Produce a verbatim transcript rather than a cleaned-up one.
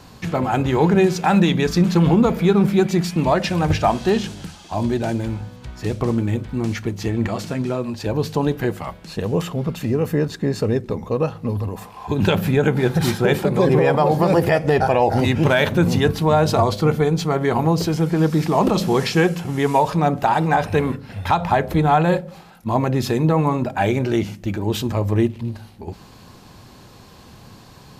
Beim Andi Ogris. Andi, wir sind zum hundertvierundvierzigsten Mal schon am Stammtisch, haben wieder einen sehr prominenten und speziellen Gast eingeladen. Servus, Toni Pfeffer. Servus, hundertvierundvierzig ist Rettung, oder? Notruf. hundertvierundvierzig ist Rettung. Die werden wir hoffentlich heute nicht brauchen. Ich bräuchte jetzt hier zwar als Austria-Fans, weil wir haben uns das natürlich ein bisschen anders vorgestellt. Wir machen am Tag nach dem Cup-Halbfinale machen wir die Sendung und eigentlich die großen Favoriten.